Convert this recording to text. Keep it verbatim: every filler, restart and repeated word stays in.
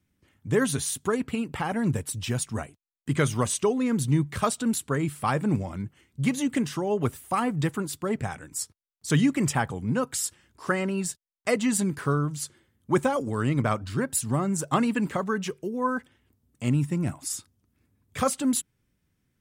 There's a spray paint pattern that's just right. Because Rust-Oleum's new Custom Spray five in one gives you control with five different spray patterns. So you can tackle nooks, crannies, edges, and curves without worrying about drips, runs, uneven coverage, or anything else. Custom